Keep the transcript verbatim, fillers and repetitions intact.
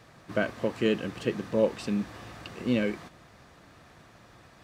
back pocket and protect the box, and you know